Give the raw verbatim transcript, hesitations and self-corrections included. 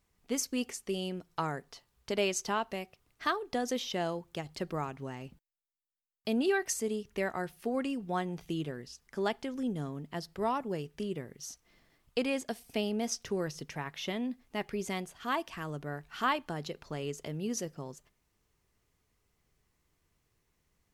This week's theme, art. Today's topic, how does a show get to Broadway? In New York City, there are forty-one theaters, collectively known as Broadway theaters. It is a famous tourist attraction that presents high-caliber, high-budget plays and musicals.